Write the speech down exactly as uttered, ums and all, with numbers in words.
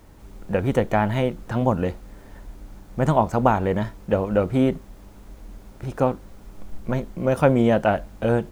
เดี๋ยวพี่จัดการให้ทั้งหมดเลยไม่ต้องออกสักบาทเลยนะเดี๋ยวเดี๋ยวพี่พี่ก็ไม่ไม่ค่อยมีอะแต่เออ